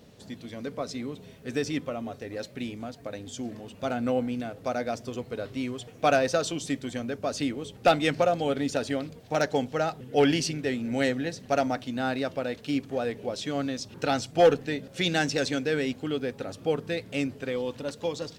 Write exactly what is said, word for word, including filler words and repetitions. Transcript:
Sustitución de pasivos, es decir, para materias primas, para insumos, para nómina, para gastos operativos, para esa sustitución de pasivos, también para modernización, para compra o leasing de inmuebles, para maquinaria, para equipo, adecuaciones, transporte, financiación de vehículos de transporte, entre otras cosas.